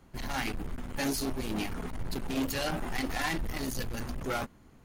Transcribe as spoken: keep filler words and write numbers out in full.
Time, Pennsylvania, to Peter and Ann Elizabeth Grubb.